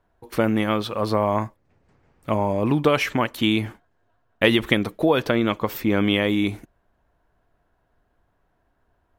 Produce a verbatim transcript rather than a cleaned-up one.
venni, az, az a, a Ludas Matyi, egyébként a Koltainak a filmjei,